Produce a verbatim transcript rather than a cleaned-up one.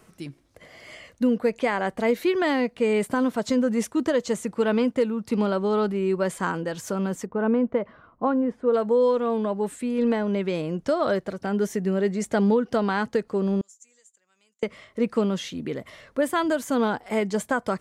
Dunque Chiara, tra i film che stanno facendo discutere c'è sicuramente l'ultimo lavoro di Wes Anderson. Sicuramente ogni suo lavoro, un nuovo film è un evento, e trattandosi di un regista molto amato e con uno stile estremamente riconoscibile. Wes Anderson è già stato a